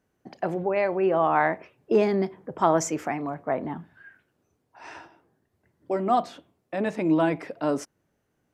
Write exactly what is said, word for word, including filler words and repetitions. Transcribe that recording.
of where we are in the policy framework right now? We're not anything like as